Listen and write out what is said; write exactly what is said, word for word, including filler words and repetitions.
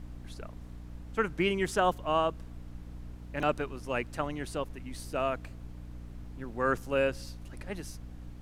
yourself. Sort of beating yourself up, and up it was like telling yourself that you suck, you're worthless. Like, I just,